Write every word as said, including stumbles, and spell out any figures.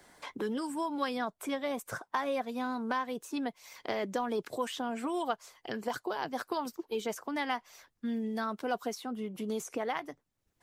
de nouveaux moyens terrestres, aériens, maritimes euh, dans les prochains jours. Vers quoi, vers quoi on se dirige ? Est-ce qu'on a, la, on a un peu l'impression du, d'une escalade ?